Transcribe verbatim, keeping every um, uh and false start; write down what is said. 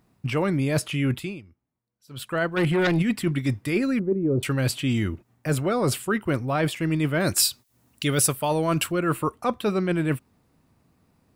Join the S G U team. Subscribe right here on YouTube to get daily videos from S G U, as well as frequent live streaming events. Give us a follow on Twitter for up-to-the-minute information.